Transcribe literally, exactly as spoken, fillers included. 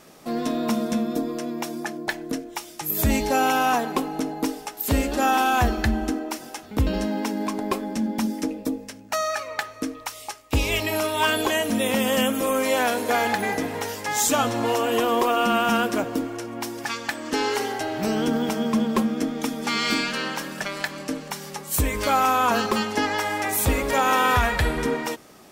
Fikani, fikani. Inu amene muyangani samoyo wanga. Fikani.